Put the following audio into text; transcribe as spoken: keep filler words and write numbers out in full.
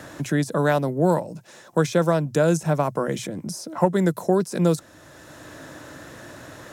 countries around the world where Chevron does have operations, hoping the courts in those